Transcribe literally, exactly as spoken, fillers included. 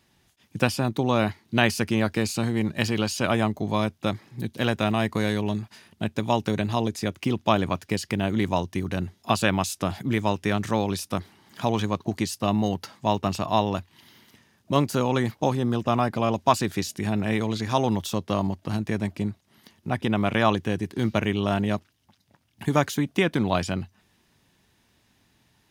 Ja tässähän tulee näissäkin jakeissa hyvin esille se ajankuva, että nyt eletään aikoja, jolloin näiden valtioiden hallitsijat kilpailevat keskenään ylivaltiuden asemasta, ylivaltian roolista, halusivat kukistaa muut valtansa alle. Mengzi oli pohjimmiltaan aika lailla pasifisti. Hän ei olisi halunnut sotaa, mutta hän tietenkin näki nämä realiteetit ympärillään ja hyväksyi tietynlaisen